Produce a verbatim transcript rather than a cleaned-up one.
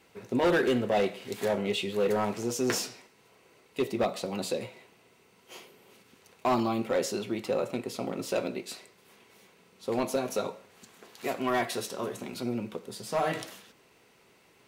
the motor in the bike if you're having issues later on, because this is fifty bucks, I want to say. Online prices, retail I think is somewhere in the seventies. So once that's out, got more access to other things. I'm going to put this aside.